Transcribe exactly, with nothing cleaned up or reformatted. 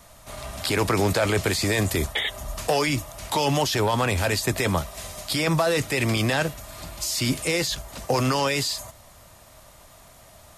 Quiero preguntarle, presidente, hoy, ¿cómo se va a manejar este tema? ¿Quién va a determinar si es o no es